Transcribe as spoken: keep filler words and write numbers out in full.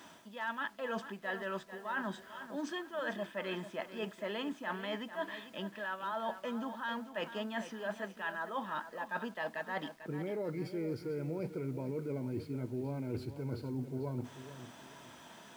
llama el Hospital de los Cubanos, un centro de referencia y excelencia médica enclavado en Duján, pequeña ciudad cercana a Doha, la capital catarí. Primero aquí se, se demuestra el valor de la medicina cubana, del sistema de salud cubano.